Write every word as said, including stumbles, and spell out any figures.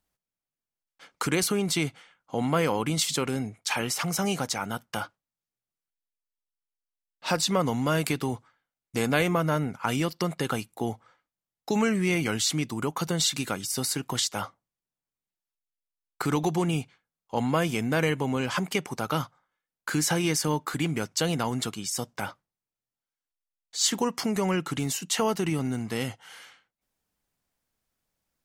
그래서인지 엄마의 어린 시절은 잘 상상이 가지 않았다. 하지만 엄마에게도 내 나이만한 아이였던 때가 있고 꿈을 위해 열심히 노력하던 시기가 있었을 것이다. 그러고 보니 엄마의 옛날 앨범을 함께 보다가 그 사이에서 그림 몇 장이 나온 적이 있었다. 시골 풍경을 그린 수채화들이었는데